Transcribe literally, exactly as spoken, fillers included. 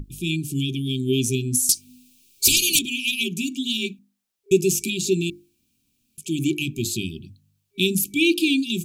thing for other wrong reasons. So I don't know, but I, I did like the discussion after the episode. And speaking of